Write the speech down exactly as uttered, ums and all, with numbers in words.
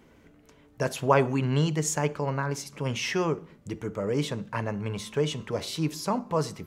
That's why we need the psychoanalysis to ensure the preparation and administration to achieve some positive